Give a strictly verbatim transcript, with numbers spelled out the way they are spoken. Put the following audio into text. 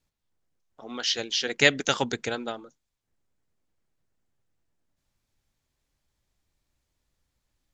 هم الش- الشركات بتاخد بالكلام ده عامة.